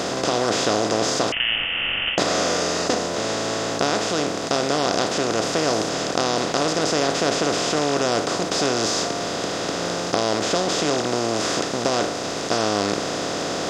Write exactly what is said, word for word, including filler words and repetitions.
PowerShell, but uh, actually, uh, no, I actually would have failed. Um, I was going to say, actually, I should have showed uh, Koops' um, Shell Shield move, but um,